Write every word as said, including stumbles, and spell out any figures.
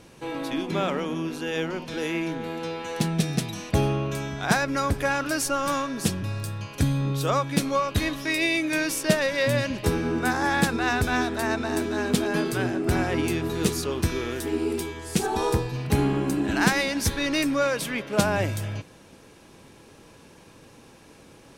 Tomorrow's aeroplane. I've known countless songs, talking, walking fingers saying, my, my, my, my, my, my, my, my, my, you feel so good. And I in spinning words reply,